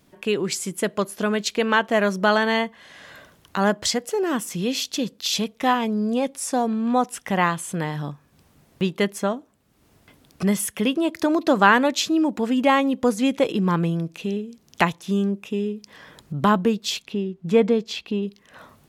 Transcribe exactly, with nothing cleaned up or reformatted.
Taky už sice pod stromečkem máte rozbalené, ale přece nás ještě čeká něco moc krásného. Víte co? Dnes klidně k tomuto vánočnímu povídání pozvěte i maminky, tatínky, babičky, dědečky,